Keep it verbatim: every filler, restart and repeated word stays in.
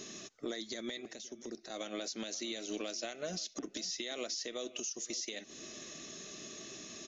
L'aïllament que suportaven les masies olesanes propicià la seva autosuficiència.